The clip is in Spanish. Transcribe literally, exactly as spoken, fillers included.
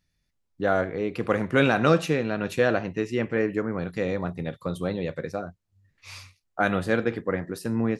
Ya eh, que, por ejemplo, en la noche, en la noche a la gente siempre, yo me imagino que debe mantener con sueño y apresada. A no ser de que, por ejemplo, estén muy